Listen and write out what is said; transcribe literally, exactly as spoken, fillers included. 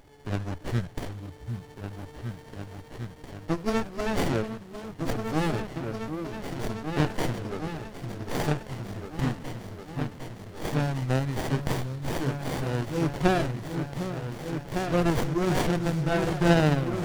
Let us worship and bow down.